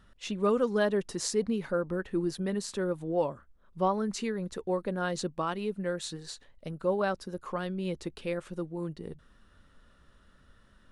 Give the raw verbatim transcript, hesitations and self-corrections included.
She wrote a letter to Sidney Herbert, who was Minister of War, volunteering to organize a body of nurses and go out to the Crimea to care for the wounded.